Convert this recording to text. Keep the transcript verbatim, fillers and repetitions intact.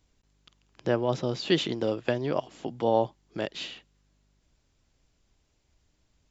there was a switch in the venue of football match